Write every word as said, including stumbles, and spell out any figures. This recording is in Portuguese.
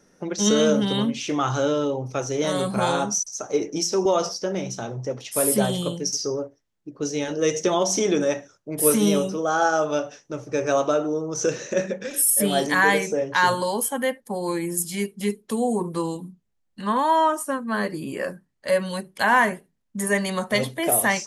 conversando, tomando um Uhum. chimarrão, fazendo Aham. pratos. sa- Isso eu gosto também, sabe? Um tempo de qualidade com a Sim. pessoa e cozinhando. Daí tu tem um auxílio, né? Um cozinha, outro Sim. lava, não fica aquela bagunça. É Sim. mais Ai, interessante, a né? louça depois de, de tudo. Nossa, Maria. É muito. Ai, desanima É até de o pensar em caos.